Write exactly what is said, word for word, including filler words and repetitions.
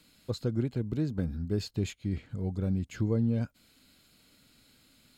Остагрите Брисбен без тежки ограничувания.